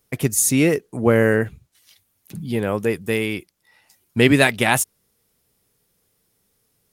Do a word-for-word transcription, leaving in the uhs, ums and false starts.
I could see it where, you know, they, they, maybe that gas